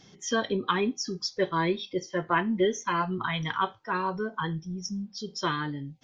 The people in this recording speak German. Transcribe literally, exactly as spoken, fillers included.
Besitzer im Einzugsbereich des Verbandes haben eine Abgabe an diesen zu zahlen.